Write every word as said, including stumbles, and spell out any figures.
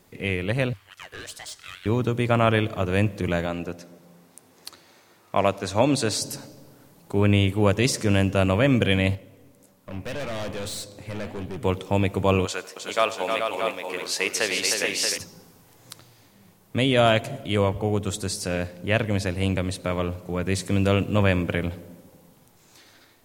e-lehel, YouTube'i kanalil adventülekanded. Alates homsest kuni kuueteistkümnenda novembrini on Pereraadios Hele Kulbi poolt hommikupalvused igal hommikul kell seitse viisteist. Meie aeg jõuab kogudustesse järgmisel hingamispäeval kuueteistkümnendal novembril.